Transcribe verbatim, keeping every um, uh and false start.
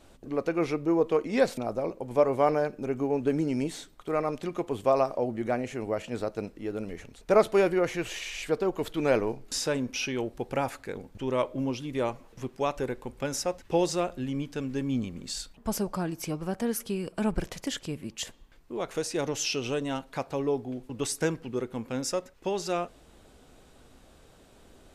dlatego że było to i jest nadal obwarowane regułą de minimis, która nam tylko pozwala o ubieganie się właśnie za ten jeden miesiąc. Teraz pojawiło się światełko w tunelu. Sejm przyjął poprawkę, która umożliwia wypłatę rekompensat poza limitem de minimis. Poseł Koalicji Obywatelskiej Robert Tyszkiewicz. Była kwestia rozszerzenia katalogu dostępu do rekompensat poza